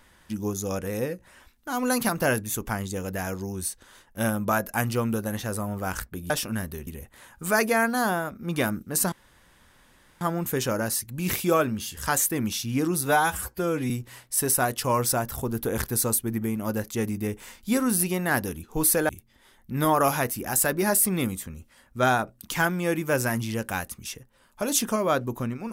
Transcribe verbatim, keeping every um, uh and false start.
گذاره معمولا کمتر از بیست و پنج دقیقه در روز باید انجام دادنش از همون وقت بگیره و نداریره. وگرنه میگم مثلا همون فشار است، بی خیال میشی، خسته میشی، یه روز وقت داری سه ساعت چهار ساعت خودتو اختصاص بدی به این عادت جدیده، یه روز دیگه نداری، حوصله، ناراحتی، عصبی هستی، نمیتونی و کم میاری و زنجیره قطع میشه. حالا چیکار باید بکنیم؟ اون